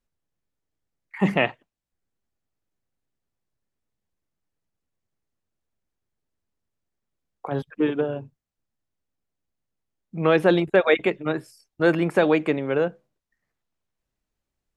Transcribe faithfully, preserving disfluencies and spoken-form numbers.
¿Cuál será? No es a Link's Awakening, no es, no es Link's Awakening, ¿verdad?